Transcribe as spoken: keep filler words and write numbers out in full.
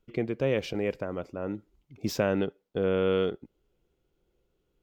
egyébként teljesen értelmetlen, hiszen ö,